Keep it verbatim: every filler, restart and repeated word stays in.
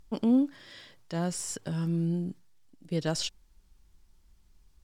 dass ähm, wir das